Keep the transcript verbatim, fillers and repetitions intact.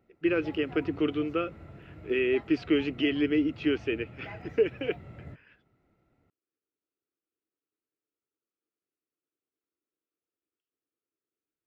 Birazcık empati kurduğunda e, psikolojik gerilime itiyor seni.